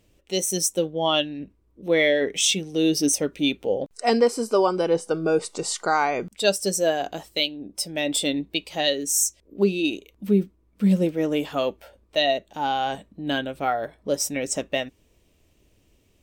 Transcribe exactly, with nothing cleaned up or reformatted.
this is the one where she loses her people. And this is the one that is the most described. Just as a, a thing to mention, because we we really, really hope that uh, none of our listeners have been.